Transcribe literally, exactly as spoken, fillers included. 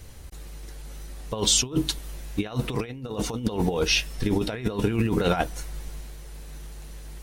Pel sud hi ha el torrent de la Font del Boix, tributari del riu Llobregat.